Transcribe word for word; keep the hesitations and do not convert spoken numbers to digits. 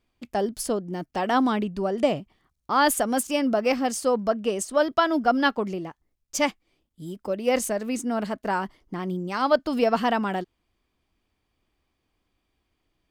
ತಲ್ಪ್ಸೋದ್ನ ತಡ ಮಾಡಿದ್ದೂ ಅಲ್ದೇ ಆ ಸಮಸ್ಯೆನ್ ಬಗೆಹರ್ಸೋ ಬಗ್ಗೆ ಸ್ವಲ್ಪನೂ ಗಮ್ನ ಕೊಡ್ಲಿಲ್ಲ. ಛೇ! ಈ ಕೊರಿಯರ್ ಸರ್ವಿಸ್ನೋರ್ ಹತ್ರ ನಾನಿನ್ಯಾವತ್ತೂ ವ್ಯವಹಾರ ಮಾಡಲ್ಲ.